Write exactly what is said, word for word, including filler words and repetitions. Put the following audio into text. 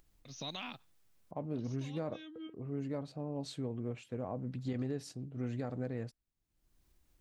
Sana. Abi Asla rüzgar anlayamıyorum. rüzgar sana nasıl yol gösteriyor? Abi bir gemidesin. Rüzgar nereye?